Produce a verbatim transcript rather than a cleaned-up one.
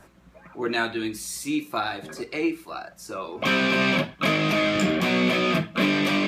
we're now doing C five to A flat. So